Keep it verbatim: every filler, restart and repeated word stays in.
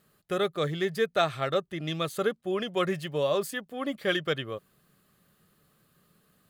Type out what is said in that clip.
ଡାକ୍ତର କହିଲେ ଯେ ତା' ହାଡ଼ ତିନି ମାସରେ ପୁଣି ବଢ଼ିଯିବ ଆଉ ସିଏ ପୁଣି ଖେଳିପାରିବ ।